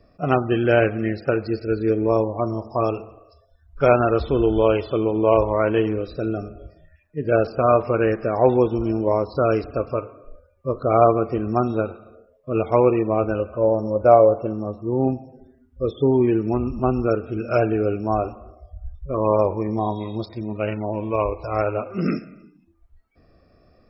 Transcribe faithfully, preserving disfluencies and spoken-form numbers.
عن عبد الله بن سرجس رضي الله عنه قال كان رسول الله صلى الله عليه وسلم إذا سافر يتعوذ من وعثاء السفر وكآبة المنظر والحور بعد القوم ودعوة المظلوم وسوء المنظر في الأهل والمال. رواه إمام مسلم رحمه الله تعالى.